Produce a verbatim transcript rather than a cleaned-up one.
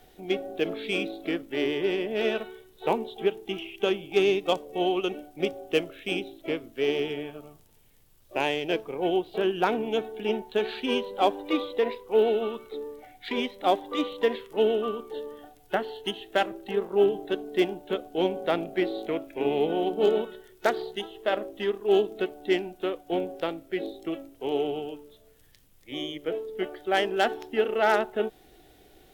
mit dem Schießgewehr, sonst wird dich der Jäger holen mit dem Schießgewehr. Seine große, lange Flinte schießt auf dich den Schrot, schießt auf dich den Schrot, dass dich färbt die rote Tinte und dann bist du tot. Dass dich färbt die rote Tinte und dann bist du tot. Liebes Füchslein, lass dir raten,